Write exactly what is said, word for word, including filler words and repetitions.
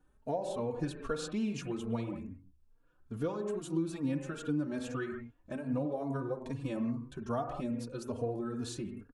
Also, his prestige was waning. The village was losing interest in the mystery, and it no longer looked to him to drop hints as the holder of the secret.